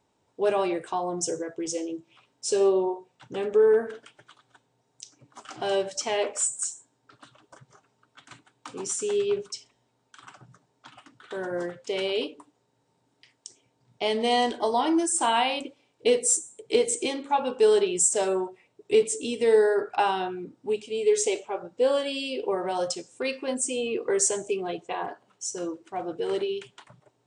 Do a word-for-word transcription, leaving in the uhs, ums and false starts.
what all your columns are representing. So number of texts received per day. And then along the side, it's it's in probabilities. So it's either, um, we could either say probability or relative frequency or something like that. So probability